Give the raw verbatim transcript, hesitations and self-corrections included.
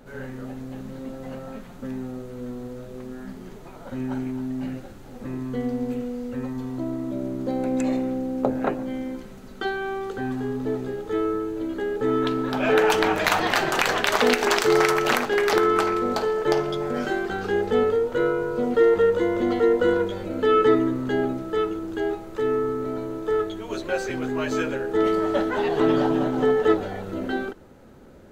There you go. Who was messing with my zither?